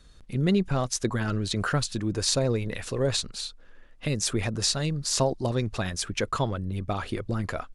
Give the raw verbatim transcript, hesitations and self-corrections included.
In many parts the ground was encrusted with a saline efflorescence. Hence we had the same salt-loving plants which are common near Bahia Blanca.